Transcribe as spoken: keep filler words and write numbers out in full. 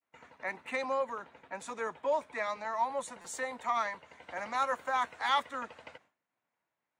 and came over, and so they're both down there almost at the same time. And a matter of fact, after